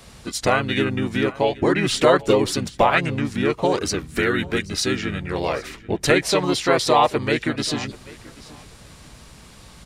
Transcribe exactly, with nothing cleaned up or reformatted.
It's time to get a new vehicle. Where do you start though, since buying a new vehicle is a very big decision in your life? We'll take some of the stress off and make your decision